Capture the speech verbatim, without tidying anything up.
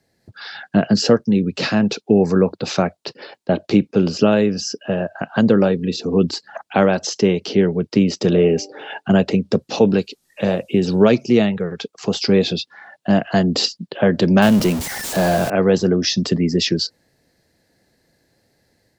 Uh, and certainly we can't overlook the fact that people's lives uh, and their livelihoods are at stake here with these delays. And I think the public uh, is rightly angered, frustrated, uh, and are demanding uh, a resolution to these issues.